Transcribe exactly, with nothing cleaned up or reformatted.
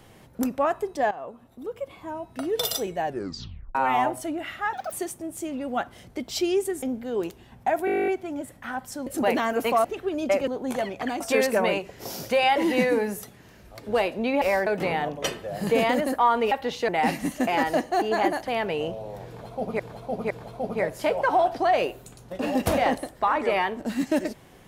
We bought the dough. Look at how beautifully that is. Brown, so you have the consistency you want. The cheese is gooey. Everything is absolutely banana sauce. I think we need to get absolutely yummy. And I excuse me, Dan Hughes. Wait, new air, no Dan. Dan is on the after show next, and he has Tammy. Here, here, here. Take the whole plate. Yes. Bye, Dan.